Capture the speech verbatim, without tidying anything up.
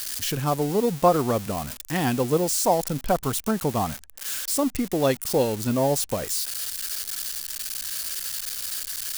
It should have a little butter rubbed on it, and a little salt and pepper sprinkled on it. Some people like cloves and allspice.